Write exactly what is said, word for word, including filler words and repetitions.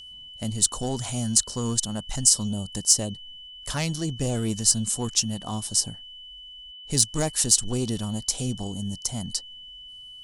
and his cold hands closed on a pencil note that said, "Kindly bury this unfortunate officer." His breakfast waited on a table in the tent.